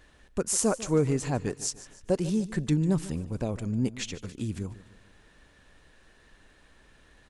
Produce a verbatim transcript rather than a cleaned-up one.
But such were his habits that he could do nothing without a mixture of evil.